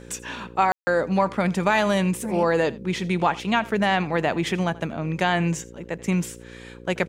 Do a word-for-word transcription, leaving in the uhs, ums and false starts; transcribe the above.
are more prone to violence, right. or that we should be watching out for them, or that we shouldn't let them own guns. Like that seems like a